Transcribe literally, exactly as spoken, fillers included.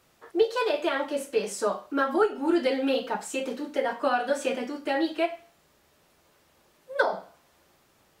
Mi chiedete anche spesso, ma voi guru del make-up siete tutte d'accordo? Siete tutte amiche? No!